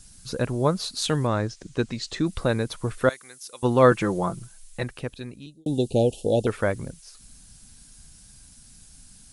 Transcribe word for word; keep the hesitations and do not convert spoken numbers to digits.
at once surmised that these two planets were fragments of a larger one, and kept an eager lookout for other fragments.